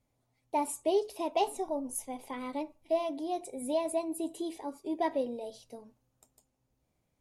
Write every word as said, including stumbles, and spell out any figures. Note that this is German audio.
Das Bildverbesserungsverfahren reagiert sehr sensitiv auf Überbelichtung.